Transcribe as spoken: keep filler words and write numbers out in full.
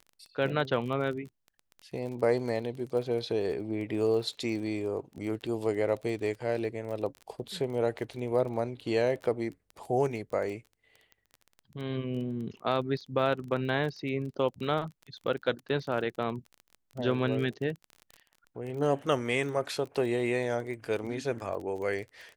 करना सेम चाहूंगा मैं भी। सेम भाई, मैंने भी बस ऐसे वीडियोस टीवी और यूट्यूब वगैरह पे ही देखा है, लेकिन मतलब खुद से मेरा कितनी बार मन किया है, कभी हो नहीं पाई। हम्म अब इस बार बनना है सीन तो अपना, इस बार करते हैं सारे काम जो भाई मन भाई, में थे। वही ना, अपना मेन मकसद तो यही है, यहाँ की गर्मी से भागो भाई।